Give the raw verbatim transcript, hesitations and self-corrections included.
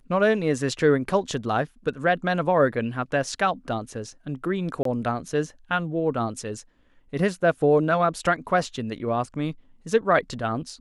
Not only is this true in cultured life, but the Red Men of Oregon have their scalp dances, and green corn dances, and war dances. It is therefore no abstract question that you ask me, is it right to dance?